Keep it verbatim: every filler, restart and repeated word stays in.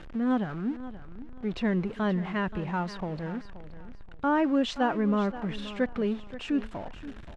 Madam, returned the unhappy householder, I wish that remark were strictly truthful.